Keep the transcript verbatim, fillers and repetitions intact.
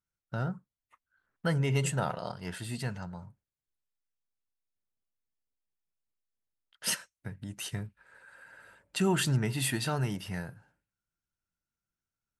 嗯，那你那天去哪儿了？也是去见他吗？哪一天？就是你没去学校那一天。